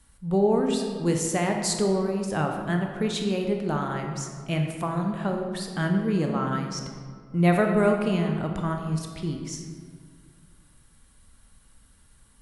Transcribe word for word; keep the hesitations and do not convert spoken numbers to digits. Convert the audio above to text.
Bores with sad stories of unappreciated lives and fond hopes unrealized never broke in upon his peace.